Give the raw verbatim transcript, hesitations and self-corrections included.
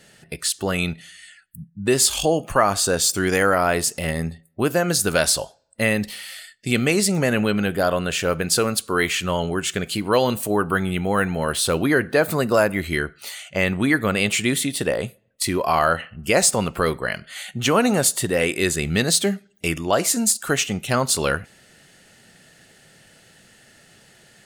explain this whole process through their eyes and with them as the vessel. And the amazing men and women who got on the show have been so inspirational, and we're just going to keep rolling forward, bringing you more and more. So we are definitely glad you're here, and we are going to introduce you today to our guest on the program. Joining us today is a minister, a licensed Christian counselor,